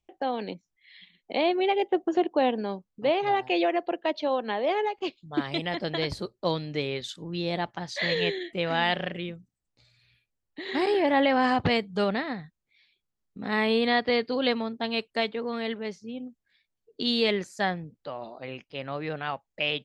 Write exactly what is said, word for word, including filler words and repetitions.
Tones. Eh, mira que te puso el cuerno. No, Déjala claro. que llore por cachona. Déjala que. Imagínate donde eso, donde eso hubiera pasado en este barrio. Ay, ahora le vas a perdonar. Imagínate tú, le montan el cacho con el vecino y el santo, el que no vio nada,